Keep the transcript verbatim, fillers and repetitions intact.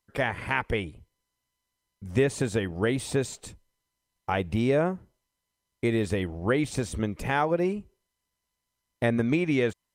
happy. This is a racist idea. It is a racist mentality. And the media is